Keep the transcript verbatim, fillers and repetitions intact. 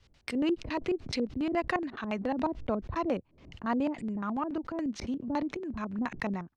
ᱠᱟᱹᱭ ᱠᱷᱟᱹᱛᱤᱨ ᱪᱷᱟᱹᱴᱭᱟᱹᱨ ᱟᱠᱟᱱ ᱦᱟᱭᱫᱨᱟᱵᱟᱫ ᱴᱚᱴᱷᱟ ᱨᱮ ᱟᱞᱮᱭᱟᱜ ᱱᱟᱶᱟ ᱫᱳᱠᱟᱱ ᱡᱷᱤᱡ ᱵᱟᱨᱮᱛᱤᱧ ᱵᱷᱟᱵᱱᱟᱜ ᱠᱟᱱᱟ ᱾